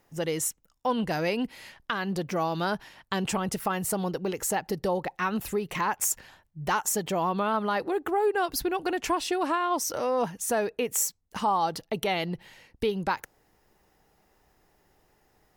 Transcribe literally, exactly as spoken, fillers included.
that is ongoing and a drama, and trying to find someone that will accept a dog and three cats, that's a drama. I'm like, we're grown-ups, we're not going to trash your house. Oh, so it's hard, again, being back